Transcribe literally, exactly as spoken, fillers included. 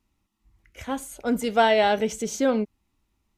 Krass. Und sie war ja richtig jung.